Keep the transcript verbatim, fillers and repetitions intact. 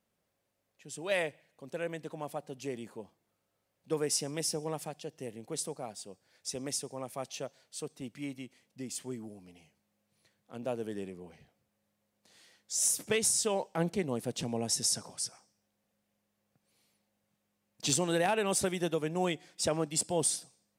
Giosuè, contrariamente come ha fatto Gerico, dove si è messo con la faccia a terra, in questo caso si è messo con la faccia sotto i piedi dei suoi uomini. Andate a vedere voi. Spesso anche noi facciamo la stessa cosa. Ci sono delle aree nella nostra vita dove noi siamo disposti